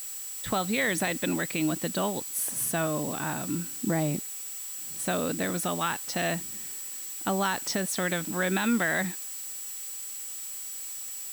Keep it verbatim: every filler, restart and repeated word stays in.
twelve years I'd been working with adults. So, um, right. So there was a lot to, a lot to sort of remember.